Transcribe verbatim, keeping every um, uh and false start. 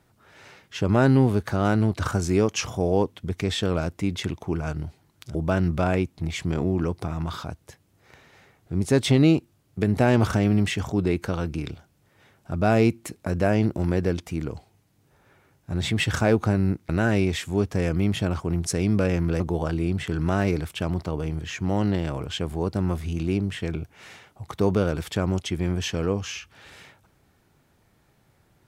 שמענו וקראנו תחזיות שחורות בקשר לעתיד של כולנו. רובן בית נשמעו לא פעם אחת. ומצד שני, בינתיים החיים נמשכו די כרגיל. הבית עדיין עומד על תילו. אנשים שחיו כאן עיניי ישבו את הימים שאנחנו נמצאים בהם לגורליים של מאי אלף תשע מאות ארבעים ושמונה, או לשבועות המבהילים של אוקטובר אלף תשע מאות שבעים ושלוש.